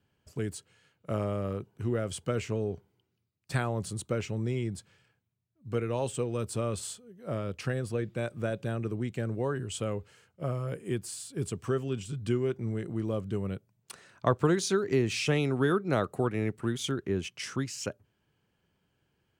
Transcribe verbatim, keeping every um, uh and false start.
athletes uh, who have special talents and special needs, but it also lets us uh, translate that that down to the weekend warrior. So uh, it's it's a privilege to do it, and we, we love doing it. Our producer is Shane Reardon. Our coordinating producer is Teresa